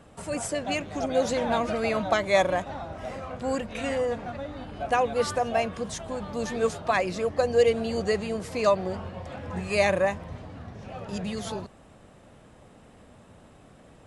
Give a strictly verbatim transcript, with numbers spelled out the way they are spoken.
Foi saber que os meus irmãos não iam para a guerra, porque talvez também por descuido dos meus pais. Eu, quando era miúda, vi um filme de guerra e vi o soldado.